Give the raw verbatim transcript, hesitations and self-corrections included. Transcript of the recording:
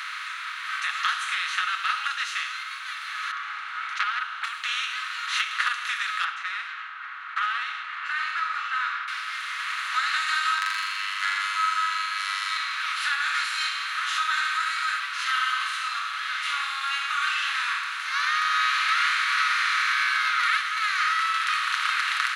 আজকে সারা বাংলাদেশে চার কোটি শিক্ষার্থীদের কাছে প্রায়